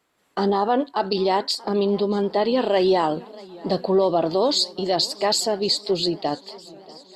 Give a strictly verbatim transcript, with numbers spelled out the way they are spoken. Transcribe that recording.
Anaven abillats amb indumentària reial, de color verdós i d'escassa vistositat.